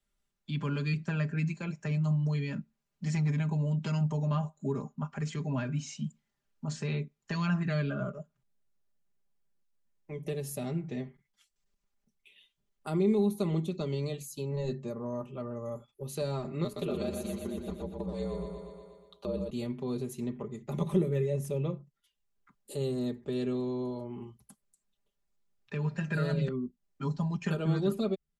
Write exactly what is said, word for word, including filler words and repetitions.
y por lo que he visto en la crítica le está yendo muy bien. Dicen que tiene como un tono un poco más oscuro, más parecido como a D C. No sé, tengo ganas de ir a verla, la verdad. Interesante. A mí me gusta mucho también el cine de terror, la verdad. O sea, no es que lo vea siempre, ni tampoco veo todo el tiempo ese cine porque tampoco lo vería solo. Eh, pero, ¿Te gusta el terror a mí? eh, Me gusta mucho las pero me películas de terror. gusta ver.